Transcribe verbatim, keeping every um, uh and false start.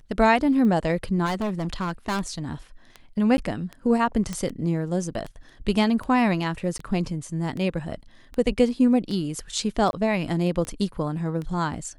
The bride and her mother could neither of them talk fast enough, and Wickham, who happened to sit near Elizabeth, began inquiring after his acquaintance in that neighbourhood, with a good-humoured ease which she felt very unable to equal in her replies.